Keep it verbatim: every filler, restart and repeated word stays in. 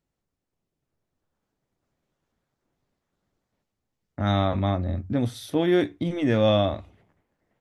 ああ、まあね。でもそういう意味では、